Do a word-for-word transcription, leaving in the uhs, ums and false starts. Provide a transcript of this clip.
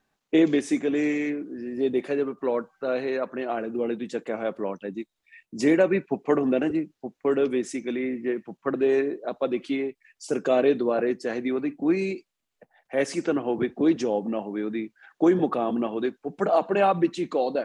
ਇਹ ਬੇਸਿਕਲੀ ਜੇ ਦੇਖਿਆ ਜਾਵੇ ਪਲਾਟ ਤਾਂ ਇਹ ਆਪਣੇ ਆਲੇ ਦੁਆਲੇ ਤੋਂ ਚੱਕਿਆ ਹੋਇਆ ਪਲਾਟ ਹੈ ਜੀ। ਜਿਹੜਾ ਵੀ ਫੁੱਫੜ ਹੁੰਦਾ ਨਾ ਜੀ, ਫੁੱਫੜ ਬੇਸਿਕਲੀ ਜੇ ਫੁੱਫੜ ਦੇ ਆਪਾਂ ਦੇਖੀਏ ਸਰਕਾਰੇ ਦੁਆਰੇ ਚਾਹੀਦੀ ਉਹਦੀ ਕੋਈ ਹੈਸੀਅਤ ਨਾ ਹੋਵੇ, ਕੋਈ ਜੋਬ ਨਾ ਹੋਵੇ, ਉਹਦੀ ਕੋਈ ਮੁਕਾਮ ਨਾ ਹੋਵੇ, ਫੁੱਫੜ ਆਪਣੇ ਆਪ ਵਿੱਚ ਹੀ ਕੌਦ ਹੈ।